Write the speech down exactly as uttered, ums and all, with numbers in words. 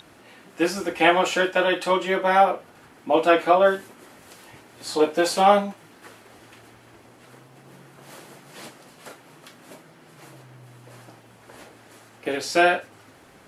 This is the camo shirt that I told you about, multicolored. Slip this on. Get it set.